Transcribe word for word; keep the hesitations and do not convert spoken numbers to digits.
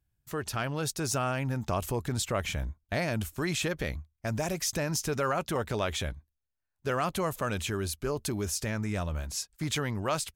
For timeless design and thoughtful construction, and free shipping, and that extends to their outdoor collection. Their outdoor furniture is built to withstand the elements, featuring rust